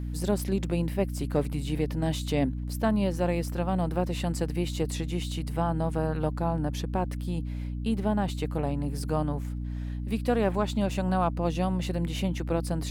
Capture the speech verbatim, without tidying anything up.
Wzrost liczby infekcji COVID dziewiętnaście. W stanie zarejestrowano dwa tysiące dwieście trzydzieści dwa nowe lokalne przypadki i dwanaście kolejnych zgonów. Wiktoria właśnie osiągnęła poziom siedemdziesiąt procent